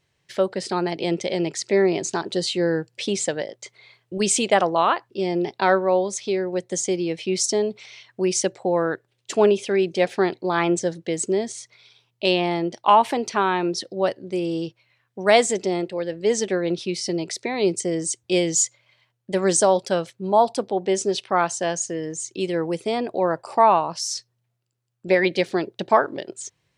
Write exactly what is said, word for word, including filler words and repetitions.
focused on that end-to-end experience, not just your piece of it. We see that a lot in our roles here with the City of Houston. We support twenty-three different lines of business, and oftentimes what the resident or the visitor in Houston experiences is the result of multiple business processes, either within or across very different departments.